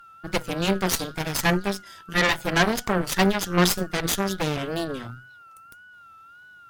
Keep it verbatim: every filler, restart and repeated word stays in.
acontecimientos interesantes relacionados con los años más intensos del niño.